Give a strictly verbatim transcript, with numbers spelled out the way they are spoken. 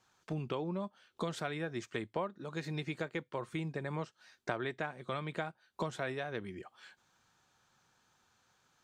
punto uno con salida DisplayPort, lo que significa que por fin tenemos tableta económica con salida de vídeo.